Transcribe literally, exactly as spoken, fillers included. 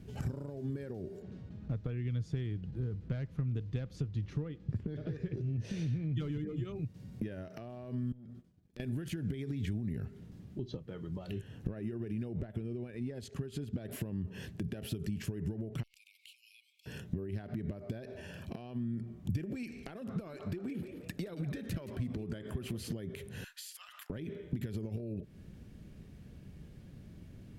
Romero. I thought you were gonna say uh, back from the depths of Detroit. yo yo yo yo. Yeah. Um, and Richard Bailey Junior What's up, everybody? All right, you already know. Back with another one, and yes, Chris is back from the depths of Detroit. RoboCop. Very happy about that. Um, did we? I don't know. Did we? Yeah, we did tell people that Chris was like stuck, right, because of the whole.